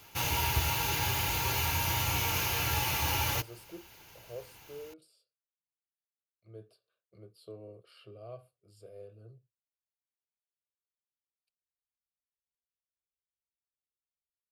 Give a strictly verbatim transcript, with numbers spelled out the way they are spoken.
Also, es gibt Hostels mit mit so Schlafsälen.